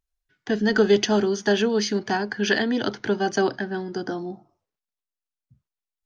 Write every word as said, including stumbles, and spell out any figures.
Pewnego wieczoru zdarzyło się tak, że Emil odprowadzał Ewę do domu.